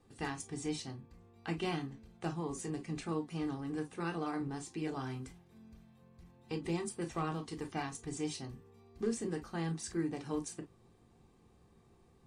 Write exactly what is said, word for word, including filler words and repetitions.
Fast position. Again, the holes in the control panel in the throttle arm must be aligned. Advance the throttle to the fast position. Loosen the clamp screw that holds the